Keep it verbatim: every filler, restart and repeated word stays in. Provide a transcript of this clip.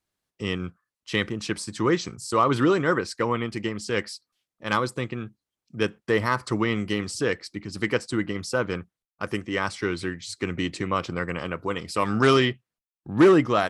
in championship situations. So I was really nervous going into game six, and I was thinking that they have to win game six, because if it gets to a game seven, I think the Astros are just going to be too much and they're going to end up winning. So I'm really, really glad